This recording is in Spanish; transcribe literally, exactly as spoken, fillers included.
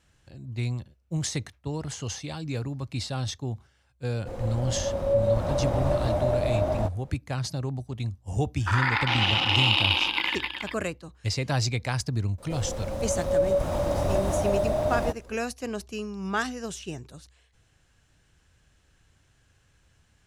de un sector social de Aruba quizás que uh, nos nota de boa altura e tem hopi casa na Aruba que tem hopi gente que vive dentro. Sí, está correcto. Esa así que casa es un cluster. Exactamente. Si me un par de cluster nos tienen más de doscientos.